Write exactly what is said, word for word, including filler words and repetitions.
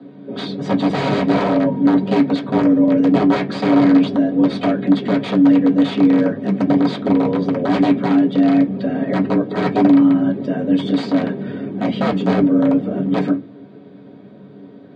such as the North Campus Corridor, the new rec centers that will start construction later this year at the middle schools, the Wagner Project, uh, airport parking lot. Uh, there's just a, a huge number of uh, different